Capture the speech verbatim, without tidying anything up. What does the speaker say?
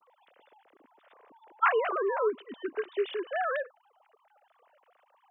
I am a superstitious man.